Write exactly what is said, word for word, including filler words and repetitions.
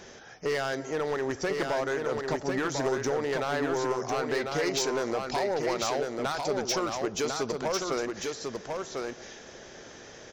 And, you know, when we think and, about it, you know, a couple of years ago, Joni and I were on vacation, and the power went out, not to the church, but just to the parsonage.